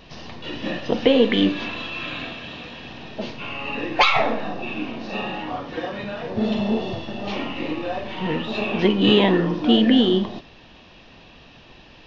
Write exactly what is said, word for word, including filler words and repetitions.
So babies. There's Ziggy and T B.